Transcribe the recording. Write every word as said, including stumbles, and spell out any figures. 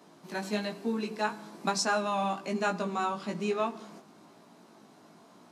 Administraciones públicas basados en datos más objetivos